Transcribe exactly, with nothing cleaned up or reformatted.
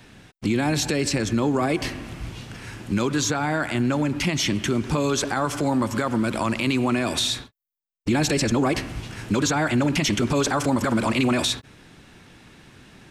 The United States has no right, no desire, and no intention to impose our form of government on anyone else. The United States has no right, no desire, and no intention to impose our form of government on anyone else.